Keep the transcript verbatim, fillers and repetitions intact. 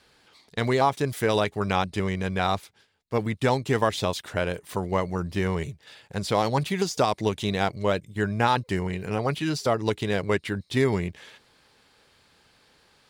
And we often feel like we're not doing enough, but we don't give ourselves credit for what we're doing. And so I want you to stop looking at what you're not doing, and I want you to start looking at what you're doing.